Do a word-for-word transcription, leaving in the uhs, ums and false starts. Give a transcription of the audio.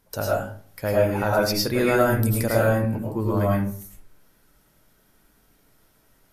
Ta, kaj havis brilan nigran okulojn.